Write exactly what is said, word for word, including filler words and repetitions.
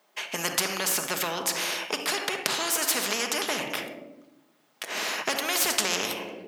In the dimness of the vault, it could be positively idyllic. Admittedly,